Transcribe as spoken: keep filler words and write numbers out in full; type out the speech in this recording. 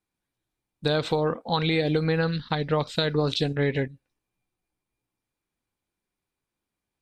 Therefore, only aluminum hydroxide was generated.